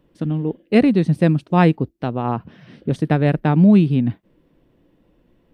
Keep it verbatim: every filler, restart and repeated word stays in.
Se on ollut erityisen semmoista vaikuttavaa, jos sitä vertaa muihin